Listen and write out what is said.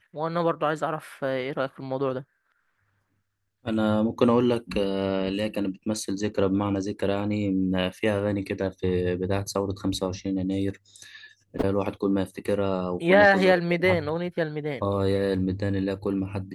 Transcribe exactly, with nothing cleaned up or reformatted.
وانا برضو عايز اعرف آه، ايه رأيك في الموضوع ده. انا ممكن اقول لك آه، اللي هي كانت بتمثل ذكرى بمعنى ذكرى يعني إن في اغاني كده في بدايه ثوره خمسة وعشرين يناير. آه، الواحد كل ما يفتكرها وكل ما يا كل هي ما الميدان، اغنية يا الميدان. اه يا الميدان اللي هي كل ما حد